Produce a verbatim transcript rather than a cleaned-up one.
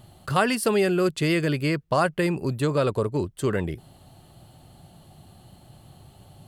ఖాళీ సమయంలో చేయగలిగే పార్ట్ టైం ఉద్యోగాల కొరకు చూడండి.